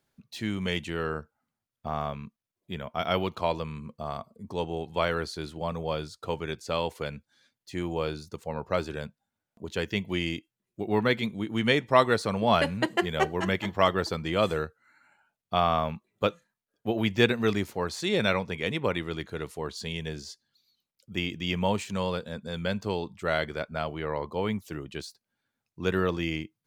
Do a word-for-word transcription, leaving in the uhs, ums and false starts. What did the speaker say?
two major, um, you know, I, I would call them uh, global viruses. One was COVID itself, and two was the former president, which I think we we're making. We, we made progress on one. You know, we're making progress on the other. Um, but what we didn't really foresee, and I don't think anybody really could have foreseen, is the the emotional and, and mental drag that now we are all going through. Just literally